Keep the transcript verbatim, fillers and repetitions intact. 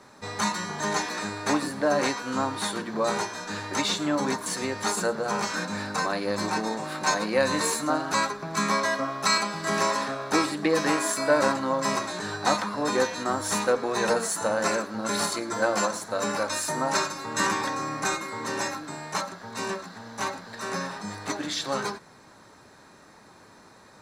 Пусть дарит нам судьба вишневый цвет в садах, моя любовь, моя весна. Пусть беды стороной обходят нас с тобой, растая вновь всегда в остатках сна. Ты пришла.